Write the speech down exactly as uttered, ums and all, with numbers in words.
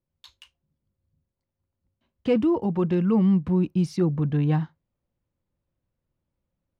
Kedu obodo Lome bụ isi obodo ya?